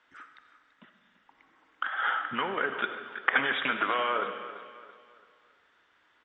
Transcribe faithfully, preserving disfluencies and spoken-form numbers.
Ну, это, конечно, два